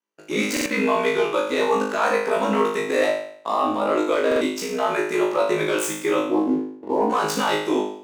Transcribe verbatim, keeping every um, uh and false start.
ಈಜಿಪ್ಟಿನ ಮಮ್ಮಿಗಳ ಬಗ್ಗೆ ಒಂದು ಕಾರ್ಯಕ್ರಮ ನೋಡ್ತಿದ್ದೆ. ಆ ಮರಳುಗಳಲ್ಲಿ ಚಿನ್ನ ಮೆತ್ತಿರೋ ಪ್ರತಿಮೆಗಳು ಸಿಕ್ಕಿರೋದು ರೋಮಾಂಚನ ಆಯ್ತು.